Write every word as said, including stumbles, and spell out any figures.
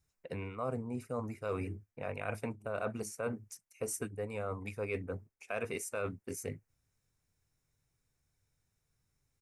النهر النيل فيها نظيفة أوي، يعني عارف أنت قبل السد تحس الدنيا نظيفة جدا، مش عارف إيه السبب بالذات.